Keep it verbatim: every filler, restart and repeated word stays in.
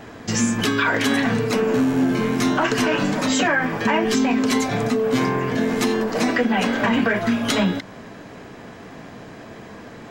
Just hard for him. Okay, sure. I understand. Good night. Happy birthday. Thank you.